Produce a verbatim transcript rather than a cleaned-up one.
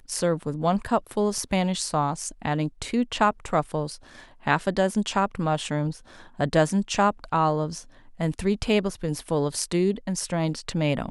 Serve with one cupful of Spanish sauce, adding two chopped truffles, half a dozen chopped mushrooms, a dozen chopped olives, and three tablespoons full of stewed and strained tomato.